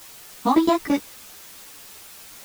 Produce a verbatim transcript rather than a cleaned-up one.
翻訳